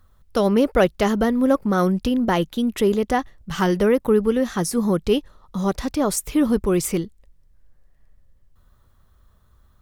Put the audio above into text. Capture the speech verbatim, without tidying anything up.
টমে প্ৰত্যাহ্বানমূলক mountain biking trail এটা ভালদৰে কৰিবলৈ সাজু হওঁতেই হঠাতে অস্থিৰ হৈ পৰিছিল।